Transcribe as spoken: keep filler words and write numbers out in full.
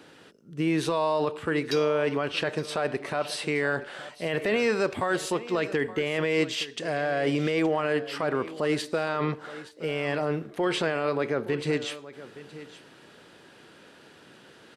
These all look pretty good. You want to check inside the cups here. And if any of the parts look like they're damaged, uh, you may want to try to replace them. And unfortunately, on like a vintage